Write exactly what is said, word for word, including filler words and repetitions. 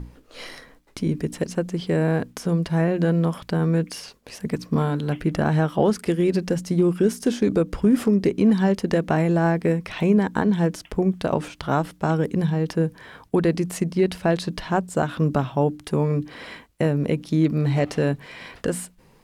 Die B Z hat sich ja zum Teil dann noch damit, ich sage jetzt mal lapidar, herausgeredet, dass die juristische Überprüfung der Inhalte der Beilage keine Anhaltspunkte auf strafbare Inhalte oder dezidiert falsche Tatsachenbehauptungen ähm, ergeben hätte. Das